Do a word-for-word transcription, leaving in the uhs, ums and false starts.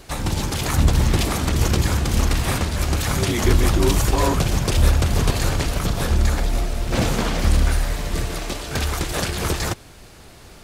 Will you get me to a phone?